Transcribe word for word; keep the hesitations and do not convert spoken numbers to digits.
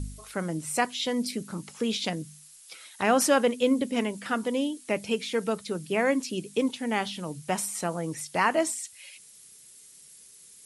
from inception to completion. I also have an independent company that takes your book to a guaranteed international best-selling status.